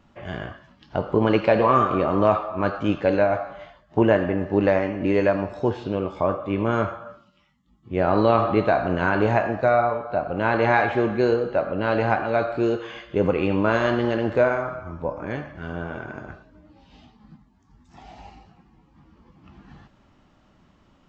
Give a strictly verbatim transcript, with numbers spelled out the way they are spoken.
Ha. Apa malaikat doa? Ya Allah, matikanlah Fulan bin Fulan di dalam husnul khatimah. Ya Allah, dia tak pernah lihat engkau, tak pernah lihat syurga, tak pernah lihat neraka. Dia beriman dengan engkau. Nampak eh? Ha.